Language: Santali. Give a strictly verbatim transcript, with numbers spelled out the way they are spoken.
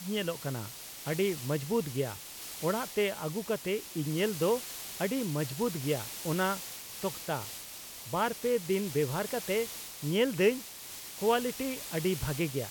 ᱧᱮᱞᱚᱜ ᱠᱟᱱᱟ ᱟᱹᱰᱤ ᱢᱚᱡᱽᱵᱩᱛ ᱜᱮᱭᱟ ᱾ ᱚᱲᱟᱜ ᱛᱮ ᱟᱹᱜᱩ ᱠᱟᱛᱮ ᱤᱧ ᱧᱮᱞ ᱫᱚ ᱟᱹᱰᱤ ᱢᱚᱡᱽᱵᱩᱛ ᱜᱮᱭᱟ ᱚᱱᱟ ᱛᱚᱠᱛᱟ ᱾ ᱵᱟᱨ ᱯᱮ ᱫᱤᱱ ᱵᱮᱵᱚᱦᱟᱨ ᱠᱟᱛᱮ ᱧᱮᱞ ᱫᱟᱹᱧ ᱠᱳᱣᱟᱞᱤᱴᱤ ᱟᱹᱰᱤ ᱵᱷᱟᱜᱮ ᱜᱮᱭᱟ ᱾